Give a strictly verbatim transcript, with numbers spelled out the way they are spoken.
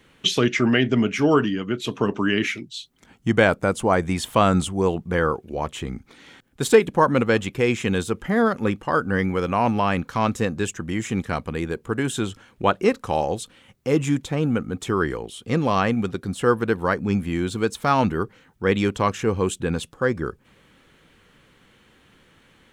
legislature made the majority of its appropriations. You bet. That's why these funds will bear watching. The State Department of Education is apparently partnering with an online content distribution company that produces what it calls edutainment materials, in line with the conservative right-wing views of its founder, radio talk show host Dennis Prager.